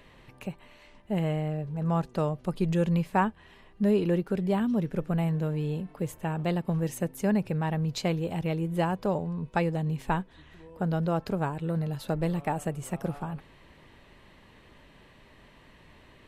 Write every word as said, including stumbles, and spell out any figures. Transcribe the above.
che eh, è morto pochi giorni fa. Noi lo ricordiamo riproponendovi questa bella conversazione che Mara Miceli ha realizzato un paio d'anni fa, quando andò a trovarlo nella sua bella casa di Sacrofano.